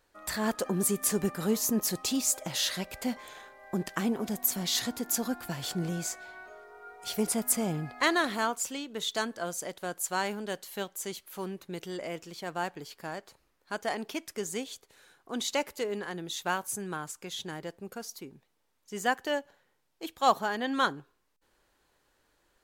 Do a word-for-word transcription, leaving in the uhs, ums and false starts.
trat, um sie zu begrüßen, zutiefst erschreckte und ein oder zwei Schritte zurückweichen ließ. Ich will's erzählen. Anna Halsley bestand aus etwa zweihundertvierzig Pfund mittelalterlicher Weiblichkeit, hatte ein Kittgesicht und steckte in einem schwarzen, maßgeschneiderten Kostüm. Sie sagte, ich brauche einen Mann.